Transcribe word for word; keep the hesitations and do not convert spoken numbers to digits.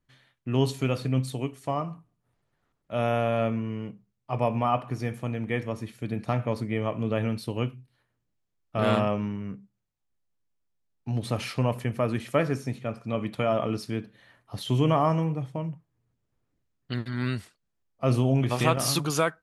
los für das Hin- und Zurückfahren. Ähm, aber mal abgesehen von dem Geld, was ich für den Tank ausgegeben habe, nur dahin und zurück, Ja. ähm, muss das schon auf jeden Fall. Also ich weiß jetzt nicht ganz genau, wie teuer alles wird. Hast du so eine Ahnung davon? Mhm. Also Was ungefähre hattest du Ahnung? gesagt?